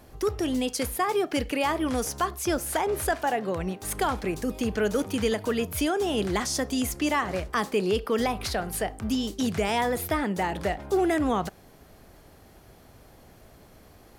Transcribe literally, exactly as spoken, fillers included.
Tutto il necessario per creare uno spazio senza paragoni. Scopri tutti i prodotti della collezione e lasciati ispirare. Atelier Collections di Ideal Standard. Una nuova